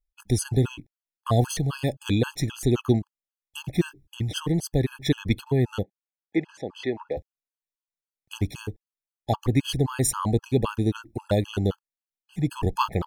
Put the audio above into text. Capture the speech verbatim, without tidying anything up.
പ്രതിസന്ധിയിൽ ആവശ്യമായ എല്ലാ ചികിത്സകൾക്കും എനിക്ക് ഇൻഷുറൻസ് പരിരക്ഷ ലഭിക്കുമോ എന്ന് എനിക്ക് സംശയമുണ്ട്. എനിക്ക് അപ്രതീക്ഷിതമായ സാമ്പത്തിക ബാധ്യതകൾ ഉണ്ടാകുമെന്ന് എനിക്ക് ഉറപ്പാക്കണം.